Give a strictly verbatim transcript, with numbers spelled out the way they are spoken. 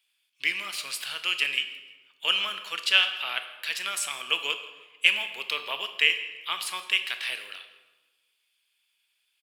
ᱵᱤᱢᱟ ᱥᱚᱝᱥᱛᱷᱟ ᱫᱚ ᱡᱟᱹᱱᱤᱡ ᱚᱱᱢᱟᱱ ᱠᱷᱚᱨᱪᱟ ᱟᱨ ᱠᱷᱟᱡᱽᱱᱟ ᱥᱟᱶ ᱞᱚᱜᱚᱫ ᱮᱢᱚᱜ ᱵᱚᱛᱚᱨ ᱵᱟᱵᱚᱫ ᱛᱮ ᱟᱢ ᱥᱟᱶᱛᱮ ᱠᱟᱛᱷᱟᱭ ᱨᱚᱲᱟ ᱾